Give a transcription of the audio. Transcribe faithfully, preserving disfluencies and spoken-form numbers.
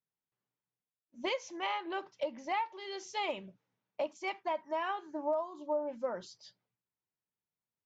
This man looked exactly the same, except that now the roles were reversed.